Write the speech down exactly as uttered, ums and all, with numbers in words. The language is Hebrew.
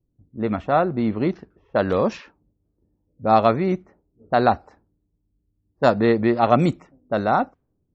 למשל, בעברית שלוש, בערבית תלת. בארמית תלת.